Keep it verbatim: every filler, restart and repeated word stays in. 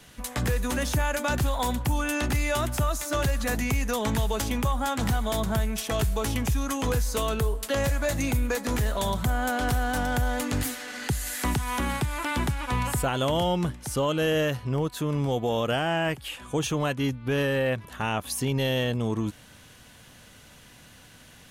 بدون شربت و آمپول بیا تا سال جدید و ما باشیم با هم هماهنگ، شاد باشیم شروع سال و غیر بدیم بدون آهنگ. سلام، سال نوتون مبارک، خوش اومدید به هفت سین نوروز.